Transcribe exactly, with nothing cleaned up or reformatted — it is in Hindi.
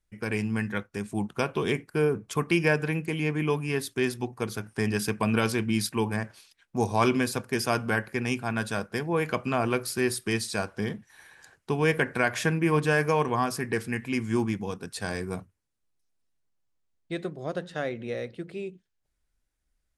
एक अरेंजमेंट रखते हैं फूड का, तो एक छोटी गैदरिंग के लिए भी लोग ये स्पेस बुक कर सकते हैं। जैसे पंद्रह से बीस लोग हैं, वो हॉल में सबके साथ बैठ के नहीं खाना चाहते, वो एक अपना अलग से स्पेस चाहते हैं, तो वो एक अट्रैक्शन भी हो जाएगा और वहां से डेफिनेटली व्यू भी बहुत अच्छा आएगा। ये तो बहुत अच्छा आइडिया है, क्योंकि